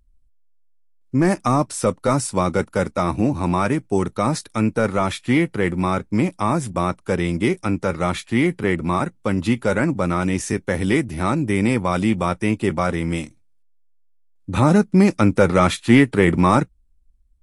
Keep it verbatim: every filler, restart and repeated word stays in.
मैं आप सबका स्वागत करता हूं हमारे पॉडकास्ट अंतर्राष्ट्रीय ट्रेडमार्क में। आज बात करेंगे अंतर्राष्ट्रीय ट्रेडमार्क पंजीकरण बनाने से पहले ध्यान देने वाली बातें के बारे में। भारत में अंतर्राष्ट्रीय ट्रेडमार्क